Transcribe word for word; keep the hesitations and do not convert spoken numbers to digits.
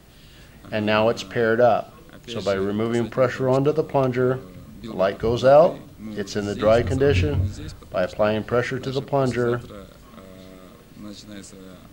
and now it's paired up. So by removing pressure onto the plunger, the light goes out, it's in the dry condition. By applying pressure to the plunger,